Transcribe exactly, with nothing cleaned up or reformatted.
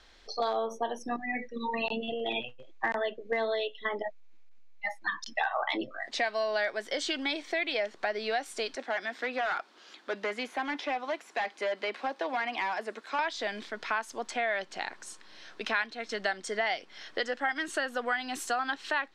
close, let us know where you're going, and they are like really kind of us not to go anywhere. Travel alert was issued May thirtieth by the U S State Department for Europe. With busy summer travel expected, they put the warning out as a precaution for possible terror attacks. We contacted them today. The department says the warning is still in effect